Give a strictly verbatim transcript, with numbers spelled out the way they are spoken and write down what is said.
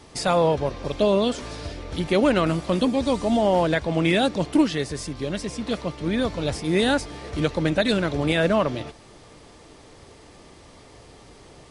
Por, por todos, y que bueno, nos contó un poco cómo la comunidad construye ese sitio, ¿no? Ese sitio es construido con las ideas y los comentarios de una comunidad enorme.